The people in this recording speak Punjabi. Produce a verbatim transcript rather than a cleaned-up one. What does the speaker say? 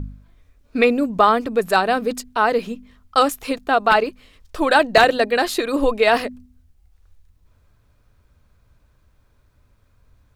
ਮੈਨੂੰ ਬਾਂਡ ਬਾਜ਼ਾਰਾਂ ਵਿੱਚ ਆ ਰਹੀ ਅਸਥਿਰਤਾ ਬਾਰੇ ਥੋੜ੍ਹਾ ਡਰ ਲੱਗਣਾ ਸ਼ੁਰੂ ਹੋ ਗਿਆ ਹੈ।